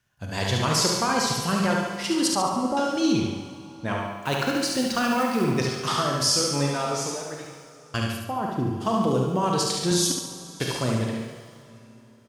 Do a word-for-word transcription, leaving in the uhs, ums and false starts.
Imagine my surprise to find out she was talking about me. Now, I could have spent time arguing that I'm certainly not a celebrity. I'm far too humble and modest to deserve to claim it.